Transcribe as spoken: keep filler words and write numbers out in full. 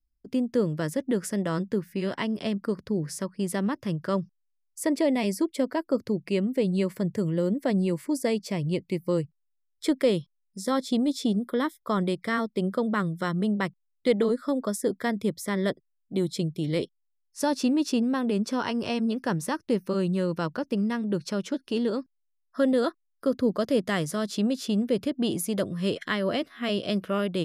tin tưởng và rất được săn đón từ phía anh em cược thủ sau khi ra mắt thành công. Sân chơi này giúp cho các cược thủ kiếm về nhiều phần thưởng lớn và nhiều phút giây trải nghiệm tuyệt vời. Chưa kể, do chín mươi chín Club còn đề cao tính công bằng và minh bạch, tuyệt đối không có sự can thiệp gian lận, điều chỉnh tỷ lệ. Do chín mươi chín mang đến cho anh em những cảm giác tuyệt vời nhờ vào các tính năng được trau chuốt kỹ lưỡng. Hơn nữa, cược thủ có thể tải do chín mươi chín về thiết bị di động hệ iOS hay Android để